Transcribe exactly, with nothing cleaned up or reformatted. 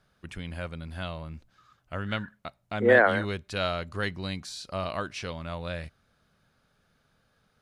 between heaven and hell. And I remember I, I yeah. met you at uh, Greg Link's uh, art show in L A